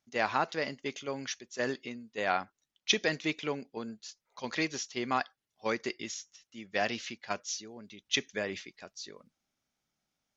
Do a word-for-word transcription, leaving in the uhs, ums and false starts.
der Hardwareentwicklung, speziell in der Chipentwicklung, und konkretes Thema heute ist die Verifikation, die Chip-Verifikation.